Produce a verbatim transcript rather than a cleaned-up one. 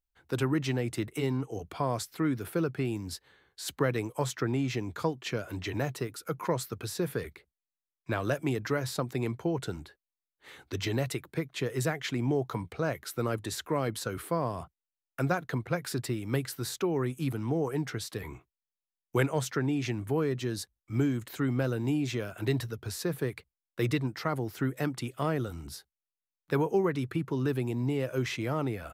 that originated in or passed through the Philippines, spreading Austronesian culture and genetics across the Pacific. Now let me address something important. The genetic picture is actually more complex than I've described so far, and that complexity makes the story even more interesting. When Austronesian voyagers moved through Melanesia and into the Pacific, they didn't travel through empty islands. There were already people living in near Oceania,